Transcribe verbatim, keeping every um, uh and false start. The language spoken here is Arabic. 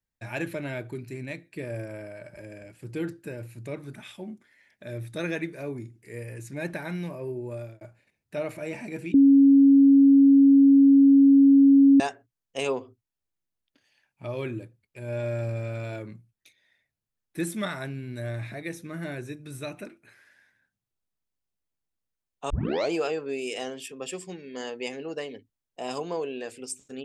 عارف انا كنت هناك، آه، آه، فطرت فطار بتاعهم. آه، فطار غريب قوي. آه، سمعت عنه او آه، تعرف اي حاجة فيه؟ لا، ايه هو؟ هقول لك. آه، تسمع عن حاجة اسمها زيت بالزعتر؟ اه، ايوه ايوه بي... انا شو بشوفهم بيعملوه دايما. آه، هما والفلسطينيين